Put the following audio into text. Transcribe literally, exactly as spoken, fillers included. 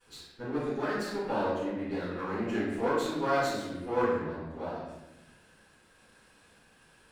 And with a glance of apology, began arranging forks and glasses before him on the cloth.